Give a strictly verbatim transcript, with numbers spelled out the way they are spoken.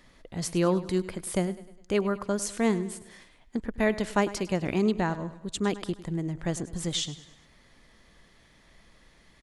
As the old Duke had said, they were close friends, and prepared to fight together any battle which might keep them in their present position.